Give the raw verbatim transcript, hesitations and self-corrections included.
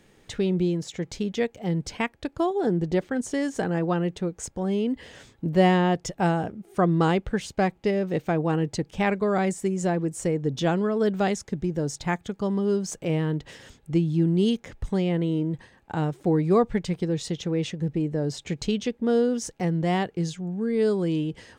between being strategic and tactical and the differences. And I wanted to explain that uh, from my perspective, if I wanted to categorize these, I would say the general advice could be those tactical moves, and the unique planning uh, for your particular situation could be those strategic moves. And that is really